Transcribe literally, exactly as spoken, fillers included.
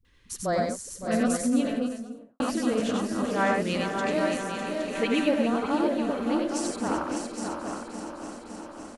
Splice, I must communicate observations of our managers that you have not yet completely surprised.